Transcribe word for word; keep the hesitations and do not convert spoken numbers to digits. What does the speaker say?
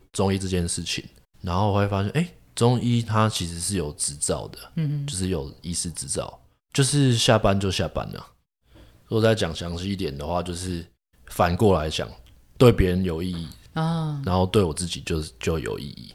中医这件事情，然后我会发现哎，中医它其实是有执照的，嗯，就是有医师执照，就是下班就下班了。如果再讲详细一点的话，就是反过来讲，对别人有意义啊，然后对我自己就就有意义。